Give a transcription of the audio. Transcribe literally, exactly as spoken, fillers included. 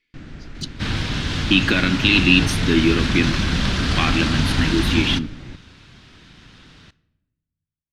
He currently leads the European Parliament's negotiation.